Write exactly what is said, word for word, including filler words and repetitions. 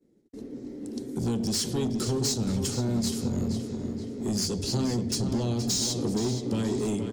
The discrete cosine transform is applied to blocks of eight by eight